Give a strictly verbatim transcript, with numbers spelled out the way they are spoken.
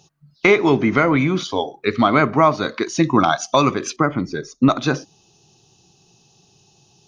It will be very useful if my web browser could synchronize all of its preferences, not just